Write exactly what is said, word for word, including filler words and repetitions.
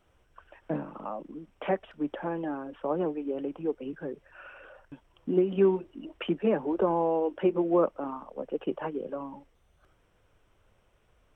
誒 tax return 啊，所有嘅嘢你都要俾佢。你要 prepare 好多 paperwork 啊，或者其他嘢咯。